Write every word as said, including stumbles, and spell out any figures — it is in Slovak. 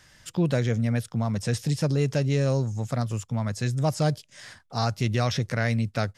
takže v Nemecku máme cez tridsať lietadiel, vo Francúzsku máme cez dvadsať a tie ďalšie krajiny tak